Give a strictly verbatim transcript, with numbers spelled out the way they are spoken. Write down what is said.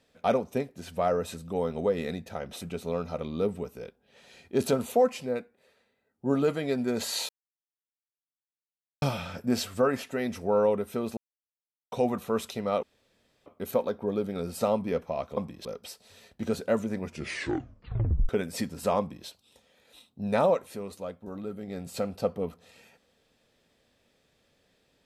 I don't think this virus is going away anytime soon. Just learn how to live with it. It's unfortunate we're living in this uh, this very strange world. It feels like COVID first came out. It felt like we're living in a zombie apocalypse because everything was just shut. Couldn't see the zombies. Now it feels like we're living in some type of